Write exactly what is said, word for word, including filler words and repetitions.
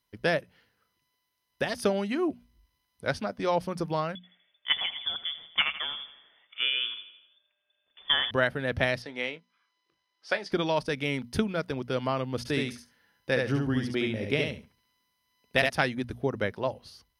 like that, that's on you. That's not the offensive line. Bradford in that passing game. Saints could have lost that game two nothing with the amount of mistakes that Drew Brees made in that game. That's how you get the quarterback loss.